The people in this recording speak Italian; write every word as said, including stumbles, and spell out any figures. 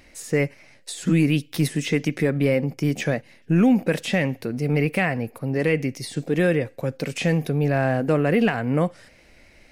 sui ricchi, sui ceti più abbienti, cioè l'uno per cento di americani con dei redditi superiori a quattrocentomila dollari l'anno